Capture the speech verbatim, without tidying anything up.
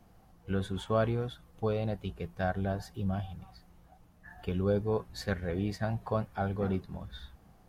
Los usuarios pueden etiquetar las imágenes, que luego se revisan con algoritmos.